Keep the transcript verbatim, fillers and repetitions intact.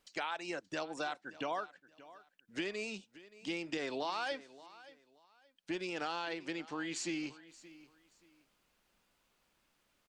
Scotty on Devils After Dark. Vinny, Game Day Live. Vinny and I, Vinny Parisi,